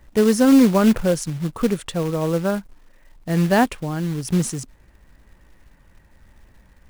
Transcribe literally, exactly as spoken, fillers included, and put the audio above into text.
There was only one person who could have told Oliver, and that one was Missus